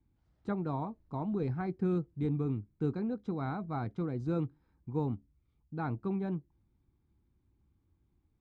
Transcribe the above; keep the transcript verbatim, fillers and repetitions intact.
Trong đó có mười hai thư điền mừng từ các nước châu Á và châu Đại Dương gồm Đảng Công nhân